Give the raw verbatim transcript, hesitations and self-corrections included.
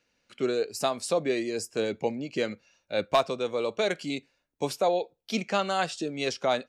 który sam w sobie jest pomnikiem patodeweloperki, powstało kilkanaście mieszkań